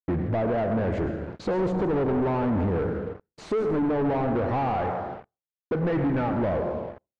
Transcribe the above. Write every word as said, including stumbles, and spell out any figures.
by that measure. So let's put a little line here. Certainly no longer high, but maybe not low.